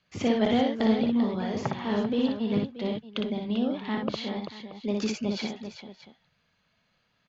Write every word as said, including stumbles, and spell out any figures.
Several early movers have been elected to the New Hampshire legislature.